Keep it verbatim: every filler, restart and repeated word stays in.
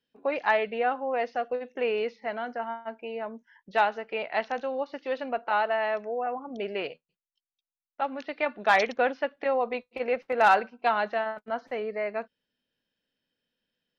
कोई आइडिया हो, ऐसा कोई प्लेस है ना जहाँ की हम जा सके, ऐसा जो वो सिचुएशन बता रहा है वो वहां मिले, तो आप मुझे क्या गाइड कर सकते हो अभी के लिए फिलहाल कि कहाँ जाना सही रहेगा?